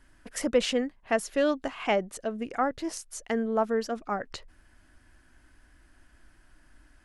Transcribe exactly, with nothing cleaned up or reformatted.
The exhibition has filled the heads of the artists and lovers of art.